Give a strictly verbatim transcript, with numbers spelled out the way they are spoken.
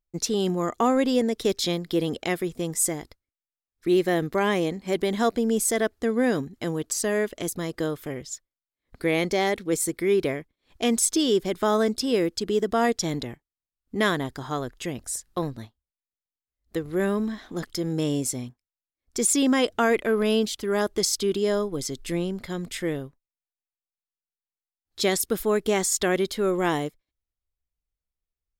and team were already in the kitchen getting everything set. Reva and Brian had been helping me set up the room and would serve as my gophers. Granddad was the greeter, and Steve had volunteered to be the bartender. Non-alcoholic drinks only. The room looked amazing. To see my art arranged throughout the studio was a dream come true. Just before guests started to arrive,